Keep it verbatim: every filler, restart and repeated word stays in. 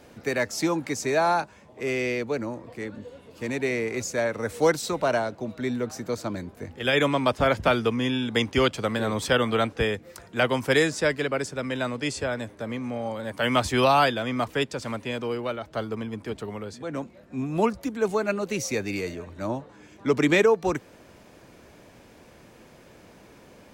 Interacción que se da, eh, bueno, que genere ese refuerzo para cumplirlo exitosamente. El Ironman va a estar hasta el dos mil veintiocho, también anunciaron durante la conferencia. ¿Qué le parece también la noticia? En esta, mismo, en esta misma ciudad, en la misma fecha, se mantiene todo igual hasta el dos mil veintiocho, como lo decía. Bueno, múltiples buenas noticias, diría yo, ¿no? Lo primero, porque